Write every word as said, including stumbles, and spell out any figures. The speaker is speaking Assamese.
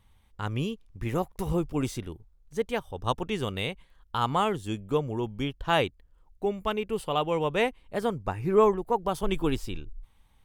আমি বিৰক্ত হৈ পৰিছিলো যেতিয়া সভাপতিজনে আমাৰ যোগ্য মুৰব্বীৰ ঠাইত কোম্পানীটো চলাবৰ বাবে এজন বাহিৰৰ লোকক বাছনি কৰিছিল।